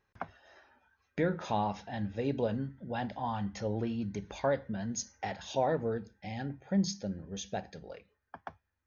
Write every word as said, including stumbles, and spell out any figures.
Birkhoff and Veblen went on to lead departments at Harvard and Princeton respectively.